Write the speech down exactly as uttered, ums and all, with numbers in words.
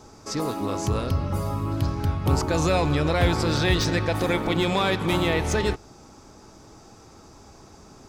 Села глаза. Он сказал: мне нравятся женщины, которые понимают меня и ценят